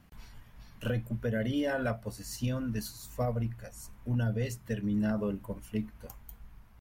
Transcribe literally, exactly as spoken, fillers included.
Recuperaría la posesión de sus fábricas una vez terminado el conflicto.